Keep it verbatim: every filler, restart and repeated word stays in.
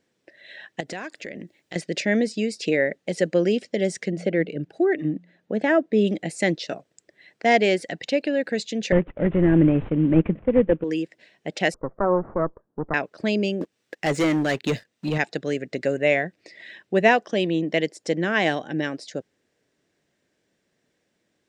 A doctrine, as the term is used here, is a belief that is considered important without being essential. That is, a particular Christian church or denomination may consider the belief a test for fellowship without claiming, as in, like, you, you have to believe it to go there, without claiming that its denial amounts to a